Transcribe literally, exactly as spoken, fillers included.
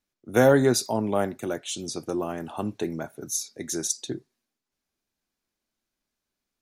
Various online collections of the lion hunting methods exist too.